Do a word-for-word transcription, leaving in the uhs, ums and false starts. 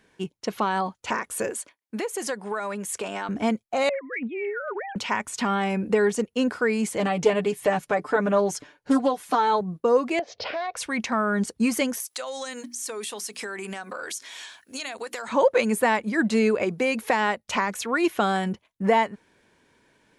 to file taxes. This is a growing scam, and every year around tax time, there's an increase in identity theft by criminals who will file bogus tax returns using stolen Social Security numbers. You know, what they're hoping is that you're due a big fat tax refund that